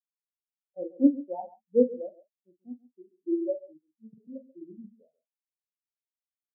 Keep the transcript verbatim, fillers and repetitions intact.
Elle conçoit, développe et construit des œuvres de sculpture et militaires.